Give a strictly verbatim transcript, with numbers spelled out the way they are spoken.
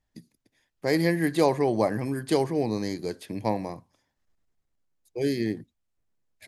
白天是教授，晚上是教授的那个情况吗？所以